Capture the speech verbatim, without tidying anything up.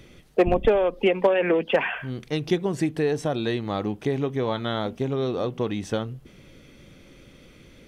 de mucho tiempo de lucha. ¿En qué consiste esa ley, Maru? ¿Qué es lo que van a, qué es lo que autorizan?